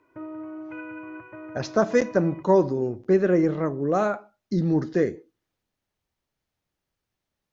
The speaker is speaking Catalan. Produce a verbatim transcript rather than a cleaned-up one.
Està fet amb còdol, pedra irregular i morter.